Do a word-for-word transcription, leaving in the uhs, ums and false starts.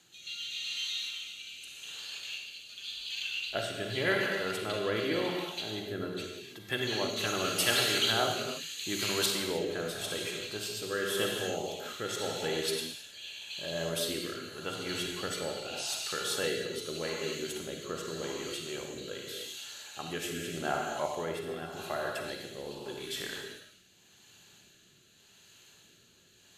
As you can hear, there's no radio, and you can, depending on what kind of antenna you have, you can receive all kinds of stations. This is a very simple crystal-based uh, receiver. It doesn't use a crystal per se. It's the way they used to make crystal radios in the olden days. I'm just using that operational amplifier to make it a little bit easier.